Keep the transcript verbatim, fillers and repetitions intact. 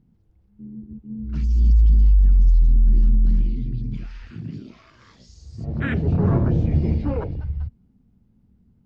Así es que sacamos un plan para eliminarlas. ¡Eso solo ha sido yo!